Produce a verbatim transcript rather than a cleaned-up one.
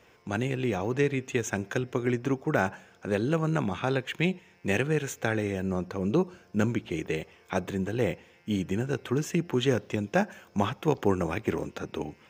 ಮನೆಯಲ್ಲಿ ಯಾವುದೇ ರೀತಿಯ ಸಂಕಲ್ಪಗಳಿದ್ದರೂ ಕೂಡ ಅದೆಲ್ಲವನ್ನು ಮಹಾಲಕ್ಷ್ಮಿ ನೆರವೇರಿಸ್ತಾಳೆ ಅನ್ನುವಂಥ ಒಂದು ನಂಬಿಕೆ ಇದೆ. ಆದ್ದರಿಂದಲೇ ಈ ದಿನದ ತುಳಸಿ ಪೂಜೆ ಅತ್ಯಂತ ಮಹತ್ವಪೂರ್ಣವಾಗಿರುವಂಥದ್ದು.